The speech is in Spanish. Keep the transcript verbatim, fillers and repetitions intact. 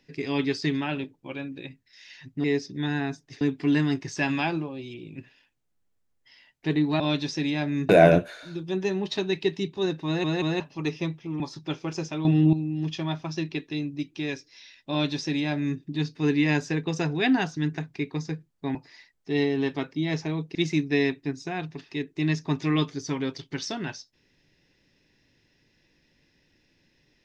Que oh, yo soy malo y por ende no es más no hay problema en que sea malo y pero igual oh, yo sería mm, Claro. depende mucho de qué tipo de poder, poder, por ejemplo como super fuerza es algo mu- mucho más fácil que te indiques oh yo sería mm, yo podría hacer cosas buenas mientras que cosas como telepatía es algo difícil de pensar porque tienes control otro- sobre otras personas.